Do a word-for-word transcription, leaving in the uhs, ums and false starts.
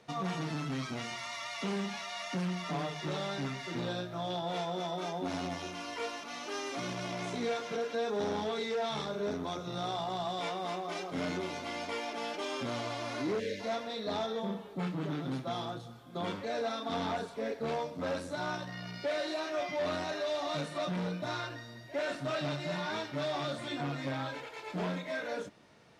Siempre te voy a recordar y que a mi lado ya no estás. No queda más que confesar que ya no puedo soportar, que estoy odiando sin odiar, porque resulta